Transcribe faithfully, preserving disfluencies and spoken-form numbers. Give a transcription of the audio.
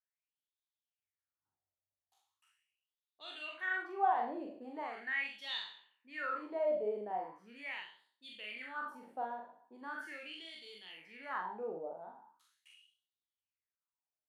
Odò Kainji wà ní ìpínlẹ̀ Niger ní orílẹ̀-èdè Nàìjíríà. Ibẹ̀ ni wọ́n ti fa iná tí orílẹ̀-èdè Nàìjíríà ń lò wá.